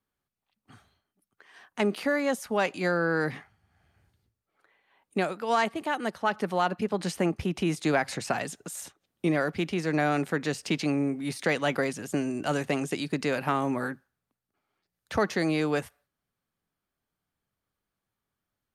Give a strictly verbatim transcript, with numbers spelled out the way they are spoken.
I'm curious what your you know, well, I think out in the collective, a lot of people just think P Ts do exercises, you know, or P Ts are known for just teaching you straight leg raises and other things that you could do at home or torturing you with